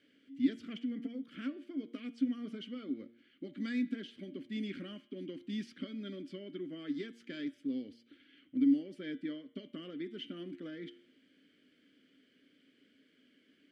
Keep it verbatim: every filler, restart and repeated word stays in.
Jetzt kannst du dem Volk helfen, das dazumals hast wollen. Wo du gemeint hast, es kommt auf deine Kraft und auf dein Können und so drauf an. Jetzt geht es los. Und der Mose hat ja totalen Widerstand geleistet.